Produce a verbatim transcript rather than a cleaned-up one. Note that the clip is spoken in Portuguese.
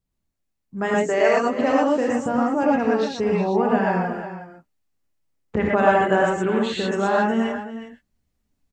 Mas ela, o que ela fez tanto aquela de terror, a temporada das bruxas lá, né?